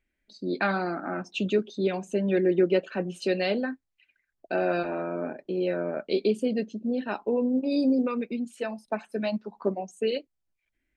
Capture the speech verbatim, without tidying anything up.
qui un, un studio qui enseigne le yoga traditionnel. Euh, et, euh, et essaye de t'y tenir à au minimum une séance par semaine pour commencer.